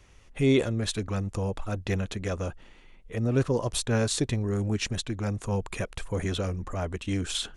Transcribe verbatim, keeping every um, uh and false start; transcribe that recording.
He and Mister Glenthorpe had dinner together in the little upstairs sitting-room which Mister Glenthorpe kept for his own private use.